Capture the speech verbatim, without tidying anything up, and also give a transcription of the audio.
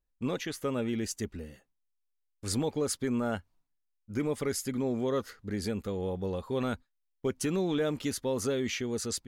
Ночи становились теплее. Взмокла спина. Дымов расстегнул ворот брезентового балахона, подтянул лямки сползающего со спины